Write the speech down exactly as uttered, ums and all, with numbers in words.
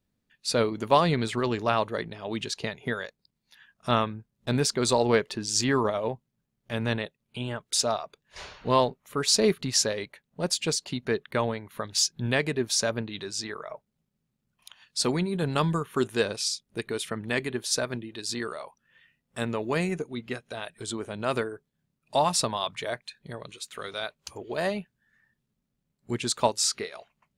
So the volume is really loud right now, we just can't hear it. Um, and this goes all the way up to zero, and then it amps up. Well, for safety's sake, let's just keep it going from negative seventy to zero. So we need a number for this that goes from negative seventy to zero. And the way that we get that is with another awesome object. Here, we'll just throw that away, which is called scale.